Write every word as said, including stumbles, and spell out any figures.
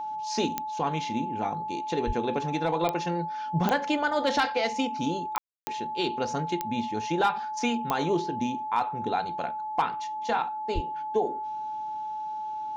सी स्वामी श्री राम के। चलिए बच्चों अगले प्रश्न की तरफ। अगला प्रश्न, भरत की मनोदशा कैसी थी? ऑप्शन ए प्रसन्नचित, बी जोशीला, सी मायूस, डी आत्मग्लानि परक। पांच, चार, तीन, दो।